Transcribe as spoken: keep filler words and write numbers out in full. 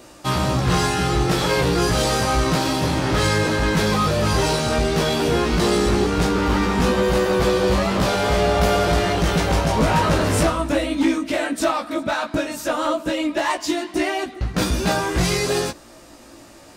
About, but it's something that you did.